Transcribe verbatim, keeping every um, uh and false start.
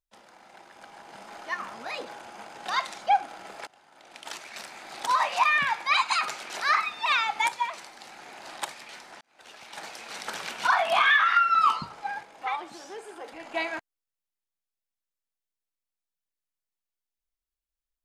Golly. Let's go. Oh yeah, baby. Oh yeah, baby. Oh yeah. Oh, so this is a good game of